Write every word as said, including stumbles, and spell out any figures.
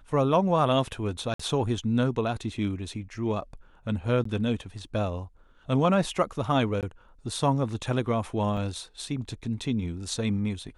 For a long while afterwards I saw his noble attitude as he drew up and heard the note of his bell, and when I struck the high road the song of the telegraph wires seemed to continue the same music.